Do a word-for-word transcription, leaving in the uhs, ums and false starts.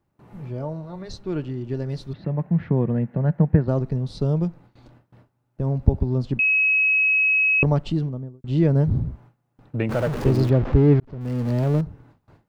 Já é uma mistura de, de elementos do samba com choro, né? Então não é tão pesado que nem o samba. Tem um pouco do lance de cromatismo na melodia, né? Bem característico. Coisas de arpejo também nela.